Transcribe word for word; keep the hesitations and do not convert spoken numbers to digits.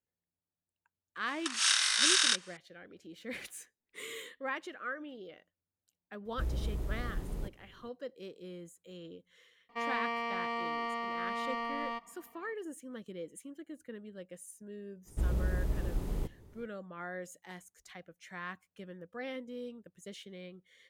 I, I need to make Ratchet Army t-shirts. Ratchet Army. I want to shake my ass. Like, I hope that it is a track that is an ass shaker. So far, it doesn't seem like it is. It seems like it's going to be like a smooth summer kind of Bruno Mars-esque type of track, given the branding, the positioning,